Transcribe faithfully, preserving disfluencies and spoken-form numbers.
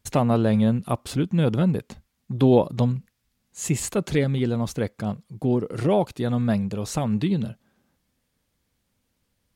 stanna längre än absolut nödvändigt, då de sista tre milen av sträckan går rakt genom mängder av sanddyner.